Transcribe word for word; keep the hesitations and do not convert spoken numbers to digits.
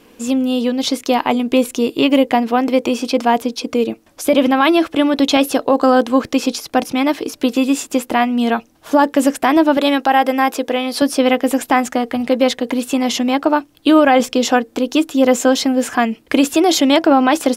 Зимние юношеские Олимпийские игры «Канвон две тысячи двадцать четыре». В соревнованиях примут участие около двух тысяч спортсменов из пятидесяти стран мира. Флаг Казахстана во время парада наций пронесут североказахстанская конькобежка Кристина Шумекова и уральский шорт-трекист Ерасыл Шингисхан. Кристина Шумекова – мастер